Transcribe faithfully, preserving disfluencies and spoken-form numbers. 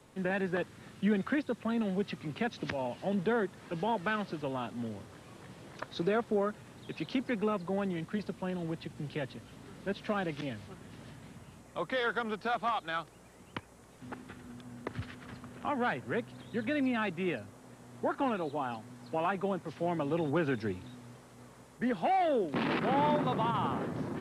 And that is that you increase the plane on which you can catch the ball. On dirt, the ball bounces a lot more. So therefore, if you keep your glove going, you increase the plane on which you can catch it. Let's try it again. Okay, here comes a tough hop now. All right, Rick, you're getting the idea. Work on it a while, while I go and perform a little wizardry. Behold, the Ball of Oz.